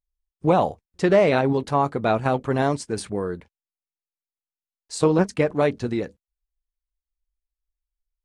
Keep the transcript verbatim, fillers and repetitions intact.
Well, today I will talk about how to pronounce this word. So let's get right to the it.